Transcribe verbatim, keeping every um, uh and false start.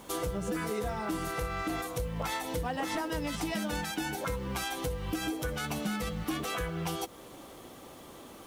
No se me dirá. Para la llama en el cielo.